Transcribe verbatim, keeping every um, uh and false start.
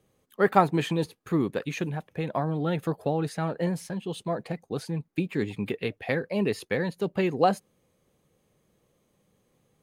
Raycon's mission is to prove that you shouldn't have to pay an arm and a leg for quality sound and essential smart tech listening features. You can get a pair and a spare and still pay less